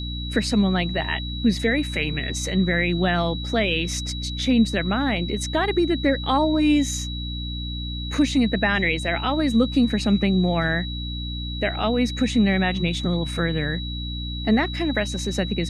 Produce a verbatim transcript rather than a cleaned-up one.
for someone like that, who's very famous and very well placed, to change their mind, it's got to be that they're always pushing at the boundaries. They're always looking for something more. They're always pushing their imagination a little further. And that kind of restlessness, I think, is